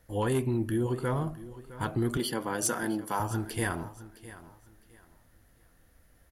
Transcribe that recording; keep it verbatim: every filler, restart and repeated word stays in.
Eugen-Bürger hat möglicherweise einen wahren Kern.